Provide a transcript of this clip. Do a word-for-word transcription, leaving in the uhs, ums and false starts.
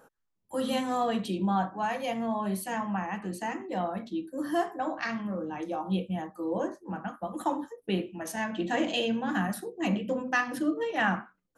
Ôi Giang ơi, chị mệt quá Giang ơi, sao mà từ sáng giờ ấy chị cứ hết nấu ăn rồi lại dọn dẹp nhà cửa mà nó vẫn không hết việc, mà sao chị thấy em á hả suốt ngày đi tung tăng sướng ấy à.